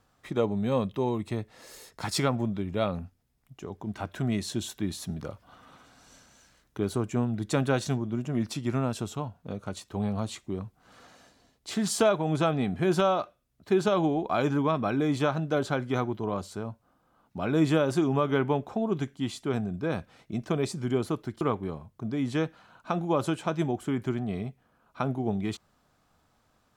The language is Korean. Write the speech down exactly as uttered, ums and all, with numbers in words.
피다 보면 또 이렇게 같이 간 분들이랑 조금 다툼이 있을 수도 있습니다. 그래서 좀 늦잠 자시는 분들은 좀 일찍 일어나셔서 같이 동행하시고요. 칠사공삼 님, 회사 퇴사 후 아이들과 말레이시아 한 달 살기 하고 돌아왔어요. 말레이시아에서 음악 앨범 콩으로 듣기 시도했는데 인터넷이 느려서 듣더라고요. 근데 이제 한국 와서 차디 목소리 들으니 한국 온 게